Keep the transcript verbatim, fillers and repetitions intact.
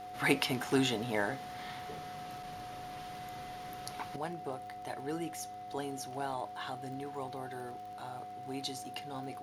right conclusion here. One book that really explains well how the New World Order uh, wages economic